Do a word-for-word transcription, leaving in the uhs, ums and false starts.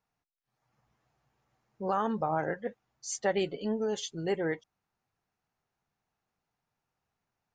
Lombard studied English literature.